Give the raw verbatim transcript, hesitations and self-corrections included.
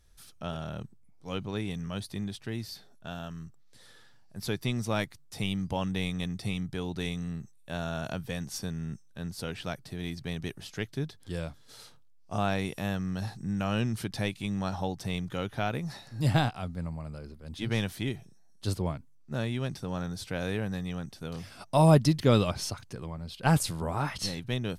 uh, globally in most industries. Um, and so things like team bonding and team building uh, events and, and social activities have been a bit restricted. Yeah. I am known for taking my whole team go-karting. Yeah, I've been on one of those adventures. You've been a few. Just the one. No, you went to the one in Australia and then you went to the... Oh, I did go... I sucked at the one in Australia. That's right. Yeah, you've been to